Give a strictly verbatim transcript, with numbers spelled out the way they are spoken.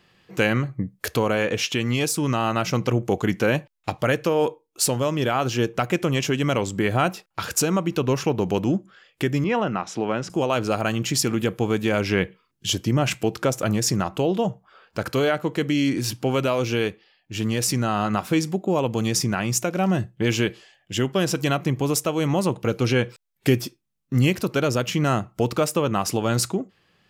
tém, ktoré ešte nie sú na našom trhu pokryté a preto som veľmi rád, že takéto niečo ideme rozbiehať a chcem, aby to došlo do bodu, kedy nielen na Slovensku, ale aj v zahraničí si ľudia povedia, že, že ty máš podcast a nie si na Toldo? Tak to je ako keby povedal, že, že nie si na, na Facebooku alebo nie si na Instagrame. Vieš, že, že úplne sa ti nad tým pozastavuje mozog, pretože keď niekto teraz začína podcastovať na Slovensku,